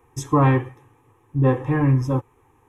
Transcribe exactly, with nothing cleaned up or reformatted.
described the appearance of